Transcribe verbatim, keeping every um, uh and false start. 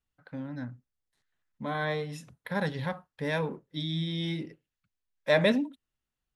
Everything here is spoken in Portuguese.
Bacana. Mas, cara, de rapel e é a mesma.